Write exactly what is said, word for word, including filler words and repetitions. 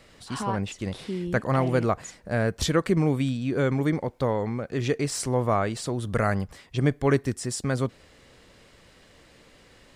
slovenštiny, tak ona uvedla, tři roky mluví, mluvím o tom, že i slova jsou zbraň, že my politici jsme zodpovědní